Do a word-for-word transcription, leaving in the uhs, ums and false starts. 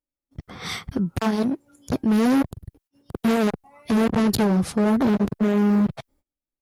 But may everyone to afford and